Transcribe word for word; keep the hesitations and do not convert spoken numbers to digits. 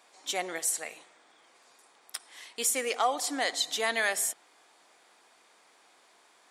generously. You see, the ultimate generous